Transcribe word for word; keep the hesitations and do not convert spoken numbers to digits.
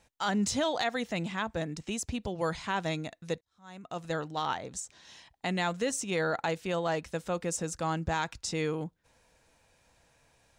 until everything happened, these people were having the time of their lives. And now this year, I feel like the focus has gone back to